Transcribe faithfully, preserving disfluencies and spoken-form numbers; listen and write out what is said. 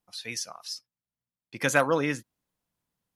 face-offs, because that really is